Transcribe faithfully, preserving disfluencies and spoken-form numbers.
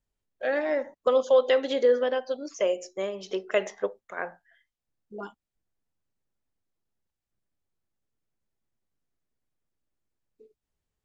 É, quando for o tempo de Deus vai dar tudo certo, né? A gente tem que ficar despreocupado. Mas-